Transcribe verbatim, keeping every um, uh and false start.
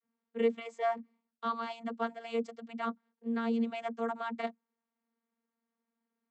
Refresher. அவன் இந்த பந்தலையே செத்து போயிட்டான். நான் இனிமே இதை தொட மாட்டேன்.